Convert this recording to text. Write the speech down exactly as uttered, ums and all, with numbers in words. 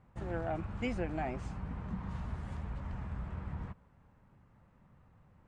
They're, um, these are nice.